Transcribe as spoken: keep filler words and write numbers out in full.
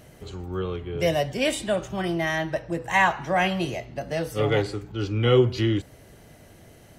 It's really good. Then additional twenty-nine, but without draining it. But those okay, so there's no juice.